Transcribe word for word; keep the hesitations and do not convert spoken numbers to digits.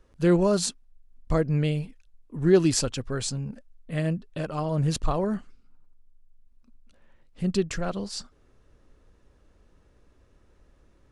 There was, pardon me, really such a person, and at all in his power? Hinted Traddles.